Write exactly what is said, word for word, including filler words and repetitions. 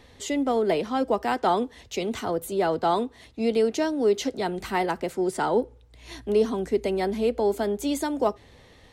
宣布離開國家黨，轉投自由黨，預料將會出任泰勒嘅副手。呢項決定引起部分資深國